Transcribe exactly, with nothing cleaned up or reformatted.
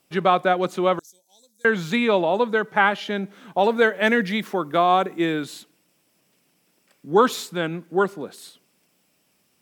about that whatsoever. So all of their zeal, all of their passion, all of their energy for God is worse than worthless.